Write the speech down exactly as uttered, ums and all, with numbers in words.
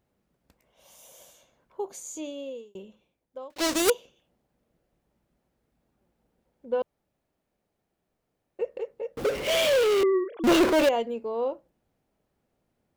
혹시 너구리? 너 너구리 아니고